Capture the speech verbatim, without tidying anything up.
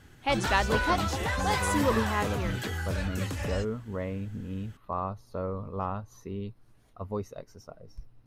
Heads badly cut. Let's see what we have here. But the name Do, Re, Mi, Fa, Sol, La, Si. A voice exercise.